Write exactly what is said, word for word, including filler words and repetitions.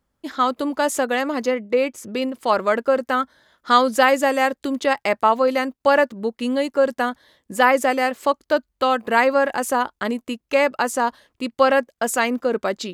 हांव तुमकां सगळे म्हाजे डेट्स बीन फॉरवर्ड करतां हांव जाय जाल्यार तुमच्या एपा वयल्यान परत बुकिंगय करतां जाय जाल्यार फकत तो ड्रायव्हर आसा आनी ती कॅब आसा ती परत असायन करपाची